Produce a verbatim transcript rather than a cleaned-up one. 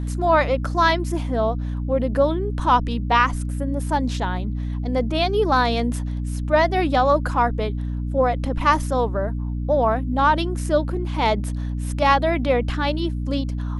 Once more it climbs a hill where the golden poppy basks in the sunshine, and the dandelions spread their yellow carpet for it to pass over, or nodding silken heads scatter their tiny fleet